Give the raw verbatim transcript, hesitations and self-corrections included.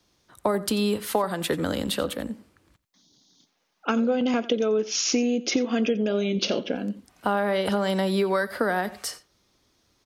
Or D, four hundred million children? I'm going to have to go with C, two hundred million children. All right, Helena, you were correct.